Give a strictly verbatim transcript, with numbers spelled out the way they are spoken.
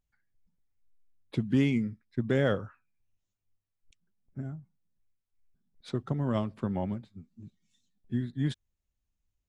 to being, to bear. Yeah. So come around for a moment. You, you